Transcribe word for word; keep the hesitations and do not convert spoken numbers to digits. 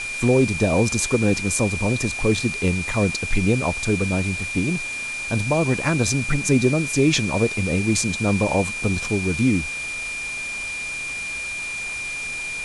Floyd Dell's discriminating assault upon it is quoted in Current Opinion, October nineteen fifteen, and Margaret Anderson prints a denunciation of it in a recent number of The Little Review.